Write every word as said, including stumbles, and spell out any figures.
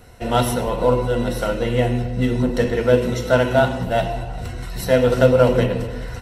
مصر والأردن والسعودية دي بيكون تدريبات مشتركة، لا تسابق خبرة وكده.